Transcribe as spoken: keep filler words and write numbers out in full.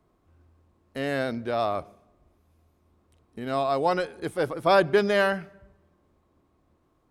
And, uh, you know, I wanted, if, if, if I had been there,